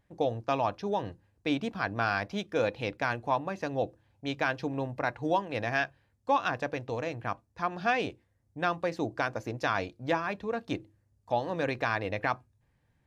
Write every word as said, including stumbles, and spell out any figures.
ฮ่องกงตลอดช่วงปีที่ผ่านมาที่เกิดเหตุการณ์ความไม่สงบมีการชุมนุมประท้วงเนี่ยนะฮะก็อาจจะเป็นตัวเร่งครับทำให้นำไปสู่การตัดสินใจย้ายธุรกิจของอเมริกาเนี่ยนะครับ